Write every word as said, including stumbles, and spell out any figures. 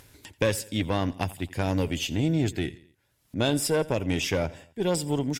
Bəs İvan Afrikanoviç neynirdi? Mən isə Parmeşa biraz vurmuş